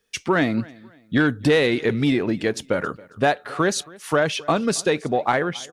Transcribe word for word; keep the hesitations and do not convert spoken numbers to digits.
spring, your day immediately gets better. That crisp, fresh, unmistakable Irish